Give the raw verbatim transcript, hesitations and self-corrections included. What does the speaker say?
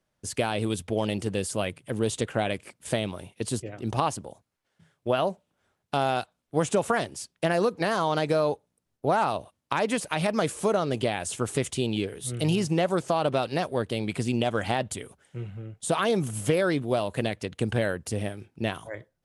this guy who was born into this like aristocratic family. It's just yeah. impossible. Well, uh, we're still friends. And I look now and I go, wow, I just, I had my foot on the gas for fifteen years mm-hmm. and he's never thought about networking because he never had to. Mm-hmm. So I am very well connected compared to him now. Right.